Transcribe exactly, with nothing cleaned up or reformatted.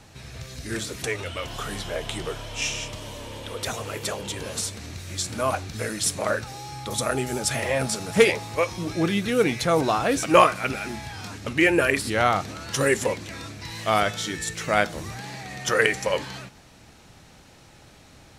Here's the thing about Crazy Man Cuber. Shh. Don't tell him I told you this. He's not very smart. Those aren't even his hands in the hey, thing. What, what are you doing? Are you telling lies? I'm not. I'm, I'm, I'm being nice. Yeah. Trafe him. Uh, actually, it's trap him. Trafe him.